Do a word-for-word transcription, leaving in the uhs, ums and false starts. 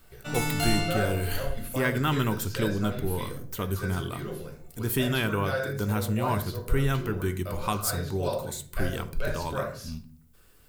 Och bygger egna men också kloner på traditionella. Det fina är då att den här som jag har som heter Preamper bygger på Hudson Broadcast Preamp-pedalen.